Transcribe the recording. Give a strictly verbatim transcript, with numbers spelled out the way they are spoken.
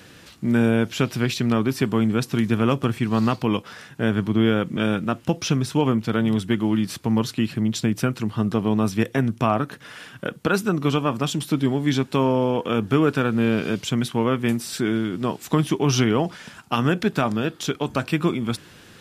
przed wejściem na audycję, bo inwestor i deweloper firma Napolo wybuduje na poprzemysłowym terenie u zbiegu ulic Pomorskiej Chemicznej centrum handlowe o nazwie N-Park. Prezydent Gorzowa w naszym studiu mówi, że to były tereny przemysłowe, więc no, w końcu ożyją, a my pytamy, czy o takiego inwestora